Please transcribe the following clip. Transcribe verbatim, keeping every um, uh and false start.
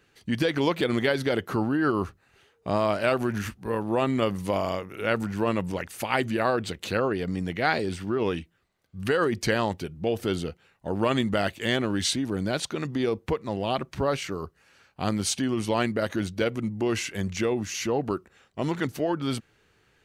you take a look at him, the guy's got a career uh, average run of uh, average run of like five yards a carry. I mean, the guy is really very talented, both as a, a running back and a receiver, and that's going to be a, putting a lot of pressure on the Steelers linebackers, Devin Bush and Joe Schobert. I'm looking forward to this.